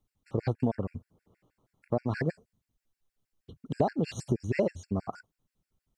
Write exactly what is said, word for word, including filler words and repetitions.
اروح اتمرن. فاهمة حاجة؟ لا مش استفزاز، ما